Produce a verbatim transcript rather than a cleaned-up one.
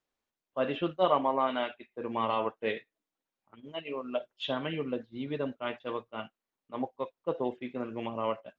പരിശുദ്ധ റമളാനാക്കി തെരുമാറാവട്ടെ. അങ്ങനെയുള്ള ക്ഷമയുള്ള ജീവിതം കാഴ്ചവെക്കാൻ നമുക്കൊക്കെ തൗഫീക്ക് നൽകുമാറാവട്ടെ.